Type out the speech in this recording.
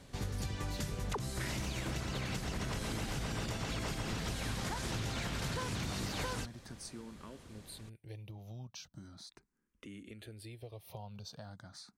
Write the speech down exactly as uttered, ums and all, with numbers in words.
Meditation auch nutzen, wenn du Wut spürst, die intensivere Form des Ärgers.